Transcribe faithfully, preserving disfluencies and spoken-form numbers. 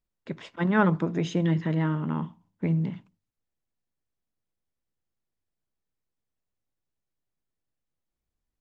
che spagnolo è un po' vicino all'italiano, quindi